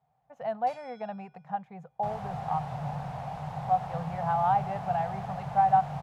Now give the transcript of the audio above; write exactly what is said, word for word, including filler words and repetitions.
And later you're going to meet the country's oldest optionist. Plus you'll hear how I did when I recently tried on